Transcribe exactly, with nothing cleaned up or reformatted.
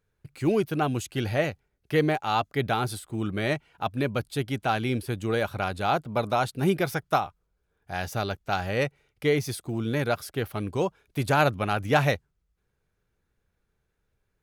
کیوں اتنا مشکل ہے کہ میں آپ کے ڈانس اسکول میں اپنے بچے کی تعلیم سے جڑے اخراجات برداشت نہیں کر سکتا؟ ایسا لگتا ہے کہ اس اسکول نے رقص کے فن کو تجارت بنا دیا ہے۔